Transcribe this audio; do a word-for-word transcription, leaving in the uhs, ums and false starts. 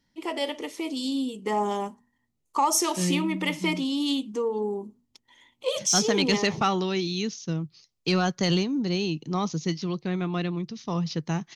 brincadeira preferida, qual o seu filme Hum. preferido. E Nossa, amiga, você tinha. falou isso. Eu até lembrei. Nossa, você desbloqueou uma memória muito forte, tá?